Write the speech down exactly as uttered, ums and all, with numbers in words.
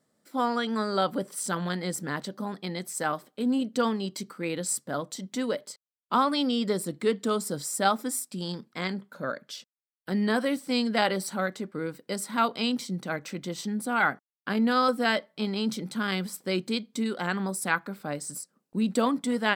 Falling in love with someone is magical in itself, and you don't need to create a spell to do it. All you need is a good dose of self-esteem and courage. Another thing that is hard to prove is how ancient our traditions are. I know that in ancient times they did do animal sacrifices. We don't do that